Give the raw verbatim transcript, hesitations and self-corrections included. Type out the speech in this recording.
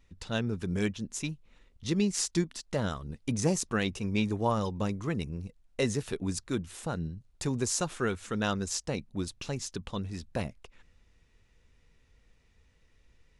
time of emergency, Jimmy stooped down, exasperating me the while by grinning, as if it was good fun, till the sufferer from our mistake was placed upon his back.